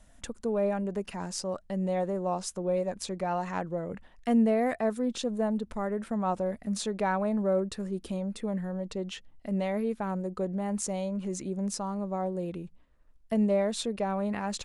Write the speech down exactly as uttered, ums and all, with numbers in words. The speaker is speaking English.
took the way under the castle, and there they lost the way that Sir Galahad rode. And there everych of them departed from other, and Sir Gawain rode till he came to an hermitage, and there he found the good man saying his evensong of Our Lady. And there Sir Gawain asked